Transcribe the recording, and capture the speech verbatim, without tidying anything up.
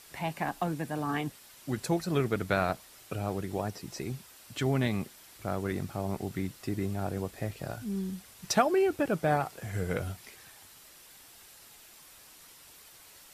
Packer over the line. We've talked a little bit about Rawiri Waititi. Joining Rawiri in Parliament will be Debbie Ngarewa-Packer. Mm. Tell me a bit about her.